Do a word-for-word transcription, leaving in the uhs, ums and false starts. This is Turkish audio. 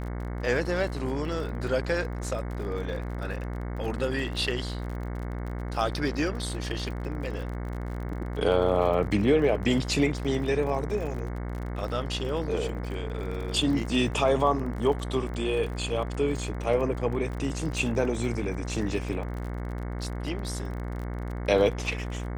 Evet evet, ruhunu Drak'a sattı böyle. Hani orada bir şey takip ediyor musun? Şaşırttın beni. Ee, biliyorum ya, Bing Chilling mimleri vardı ya hani. Adam şey oldu Ee, çünkü. Çin, e, e, Tayvan yoktur diye şey yaptığı için, Tayvan'ı kabul ettiği için Çin'den özür diledi, Çince filan. Ciddi misin? Evet.